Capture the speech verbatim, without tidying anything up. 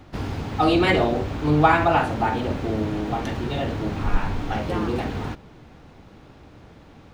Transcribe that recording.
เอางี้ไหมเดี๋ยวมึงว่างเวลาสัปดาห์นี้เดี๋ยวกูวันอาทิตย์ก็ได้เดี๋ยวกูพาไปดูด้วยกัน